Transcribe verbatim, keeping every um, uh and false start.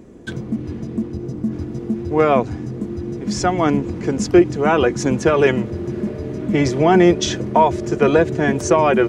Well, if someone can speak to Alex and tell him he's one inch off to the left-hand side of